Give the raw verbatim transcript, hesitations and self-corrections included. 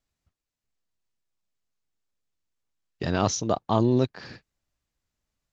Yani aslında anlık